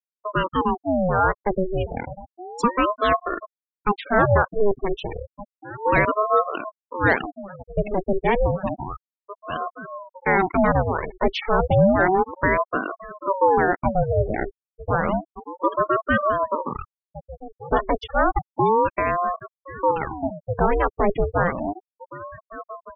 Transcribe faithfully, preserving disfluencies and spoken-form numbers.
not a behavior. To make effort, I try not to pay attention. Because I'm getting it. And another one, a chopping sound or a behavior. Why? But a chop, going up like a vine.